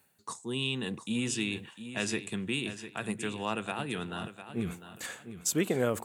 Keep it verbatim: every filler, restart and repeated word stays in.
clean and easy as it can be. I think there's a lot of value in that. Mm. Speaking of